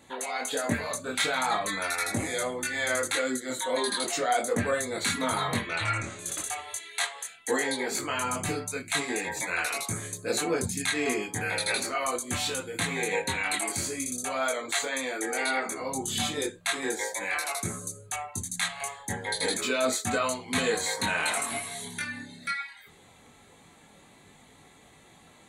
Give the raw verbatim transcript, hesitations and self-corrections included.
Watch out for the child now. Hell yeah, cause you're supposed to try to bring a smile now. Bring a smile to the kids now. That's what you did now. That's all you should have did now. You see what I'm saying now? Oh shit, this now. And just don't miss now.